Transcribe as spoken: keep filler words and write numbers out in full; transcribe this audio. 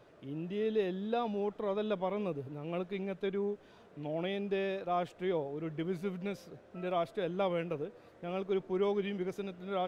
ഇന്ത്യയിലെ എല്ലാ വോട്ടറും അതല്ല പറയുന്നത്. ഞങ്ങൾക്ക് ഇങ്ങനത്തെ ഒരു നോണയൻ്റെ രാഷ്ട്രീയമോ ഒരു ഡിവിസിവ്നെസ്സിൻ്റെ രാഷ്ട്രീയം അല്ല വേണ്ടത്. ഞങ്ങൾക്കൊരു പുരോഗതിയും വികസനത്തിൻ്റെ